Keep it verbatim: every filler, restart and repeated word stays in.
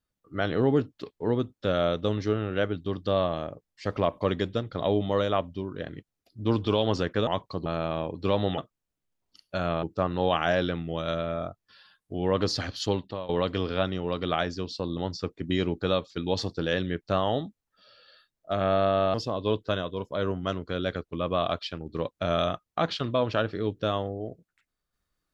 يعني روبرت روبرت آه، داون جونيور لعب الدور ده بشكل عبقري جدا. كان اول مره يلعب دور، يعني دور دراما زي كده معقد، آه، ودراما مع- آه، وبتاع ان هو عالم و وراجل صاحب سلطة وراجل غني وراجل عايز يوصل لمنصب كبير وكده في الوسط العلمي بتاعهم. آه مثلا ادواره التانية، ادواره في ايرون مان وكده، اللي هي كانت كلها بقى اكشن ودرا آه اكشن بقى ومش عارف ايه وبتاع.